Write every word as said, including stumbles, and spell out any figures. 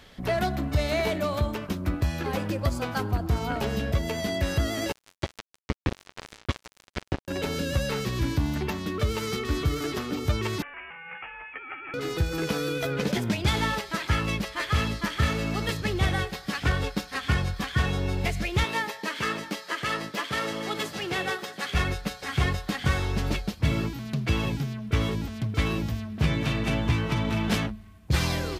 Pero tu pelo, ay, qué cosa tan fatal. Despeinada, jaja, jaja, jaja, vos despeinada, jaja, jaja, jaja, despeinada, jaja, jaja, jaja, vos despeinada, jaja, jaja, jaja.